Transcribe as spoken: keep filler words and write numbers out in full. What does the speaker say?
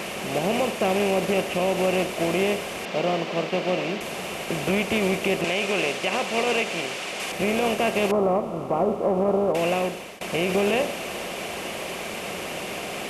मोहम्मद शामी छह ओवर कोड़े रन खर्च कर दुईटी विकेट नहीं गले जहाँफल कि श्रीलंका केवल बाईस ओवर ऑल आउट हो गले